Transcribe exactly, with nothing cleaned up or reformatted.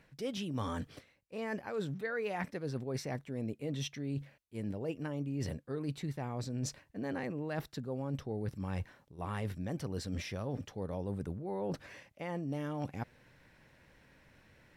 Digimon. And I was very active as a voice actor in the industry in the late nineties and early two thousands. And then I left to go on tour with my live mentalism show, toured all over the world. And now,